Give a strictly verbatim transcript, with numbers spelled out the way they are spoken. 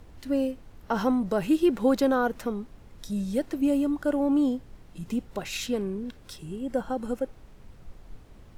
द्वे अहं बहिः भोजनार्थं कियत् व्ययं करोमि इति पश्यन् खेदः अभवत्।